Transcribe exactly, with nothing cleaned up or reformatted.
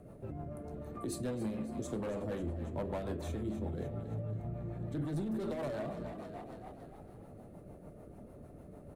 इस जंग में उसके बड़ा भाई और वालिद शहीद हो गए। जब यजीद का दौर आया